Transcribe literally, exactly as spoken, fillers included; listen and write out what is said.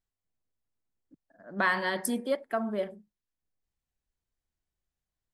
Bạn là chi tiết công việc.